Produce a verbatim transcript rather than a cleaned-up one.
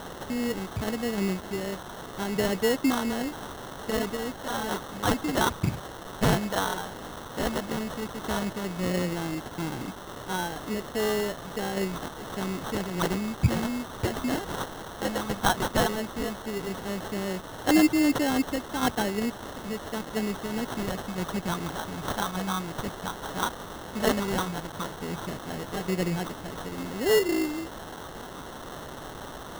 incredible images, and uh, there's mammals, there, there's uh, antelope, and uh, there have been to time for a very long time. Uh, Mister does some sort of wedding thing, just now, but then we thought that I went to it as a, and then to it on TikTok, I used this stuff, then we so much, we actually click on my song along with TikTok stuff, and then we all have a conversation, everybody has a conversation.